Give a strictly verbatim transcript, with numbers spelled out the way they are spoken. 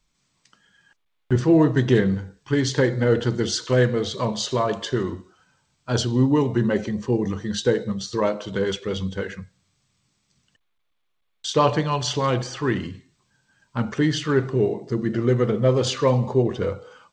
Before we begin, please take note of the disclaimers on slide two, as we will be making forward-looking statements throughout today's presentation. Starting on slide three, I'm pleased to report that we delivered another strong quarter